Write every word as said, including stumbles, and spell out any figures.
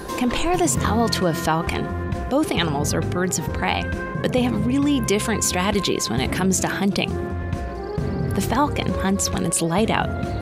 Compare this owl to a falcon. Both animals are birds of prey, but they have really different strategies when it comes to hunting. The falcon hunts when it's light out,